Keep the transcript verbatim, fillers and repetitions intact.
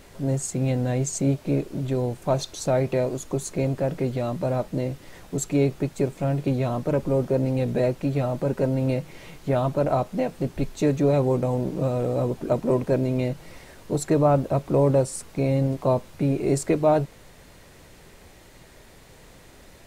में C N आई सी की जो फर्स्ट साइट है उसको स्कैन करके यहाँ पर आपने उसकी एक पिक्चर फ्रंट की यहाँ पर अपलोड करनी है, बैक की यहाँ पर करनी है, यहाँ पर आपने अपनी पिक्चर जो है वो डाउन अपलोड करनी है। उसके बाद अपलोड स्कैन कॉपी। इसके बाद